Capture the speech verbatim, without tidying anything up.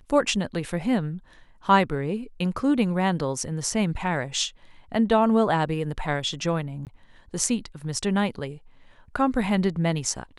Fortunately for him, Highbury, including Randalls in the same parish, and Donwell Abbey in the parish adjoining, the seat of Mister Knightley, comprehended many such.